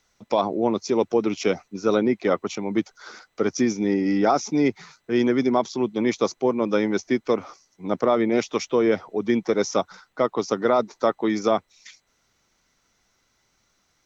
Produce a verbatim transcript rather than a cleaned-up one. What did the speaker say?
pa u ono cijelo područje zelenike, ako ćemo biti precizni i jasni, i ne vidim apsolutno ništa sporno da investitor napravi nešto što je od interesa kako za grad, tako i za